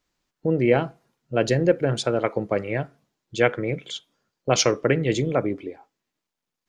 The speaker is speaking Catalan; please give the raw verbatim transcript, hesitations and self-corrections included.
Un dia, l'agent de premsa de la companyia, Jack Mills, la sorprèn llegint la Bíblia.